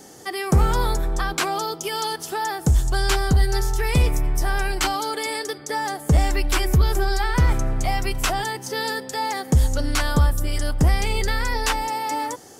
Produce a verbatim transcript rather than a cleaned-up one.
I did wrong, I broke your trust, but love in the streets turned gold into dust. Every kiss was a lie, every touch a death, but now I see the pain I left.